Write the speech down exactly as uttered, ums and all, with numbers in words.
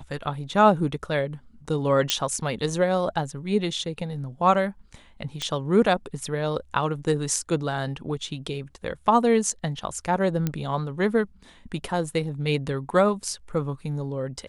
prophet Ahijah, who declared, "The Lord shall smite Israel as a reed is shaken in the water, and he shall root up Israel out of this good land which he gave to their fathers, and shall scatter them beyond the river, because they have made their groves, provoking the Lord to